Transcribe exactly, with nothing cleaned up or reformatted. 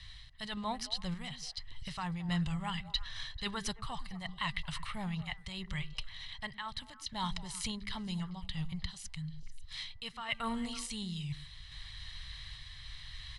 and amongst the rest, if I remember right, there was a cock in the act of crowing at daybreak, and out of its mouth was seen coming a motto in Tuscan, "If I only see you."